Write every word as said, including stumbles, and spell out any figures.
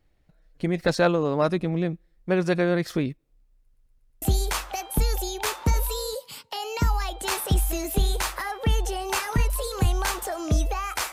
Κοιμήθηκα σε άλλο δωμάτιο και μου λέει μέχρι τις δέκα η ώρα έχεις φύγει.